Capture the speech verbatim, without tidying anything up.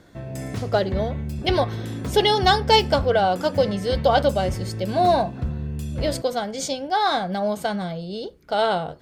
わかるよ。でもそれを何回かほら過去にずっとアドバイスしてもよしこさん自身が直さないか